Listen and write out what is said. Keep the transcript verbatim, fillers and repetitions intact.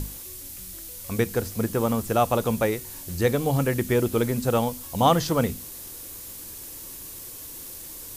అంబేద్కర్ స్మృతివనం శిలాఫలకంపై జగన్మోహన్ రెడ్డి పేరు తొలగించడం అమానుషమని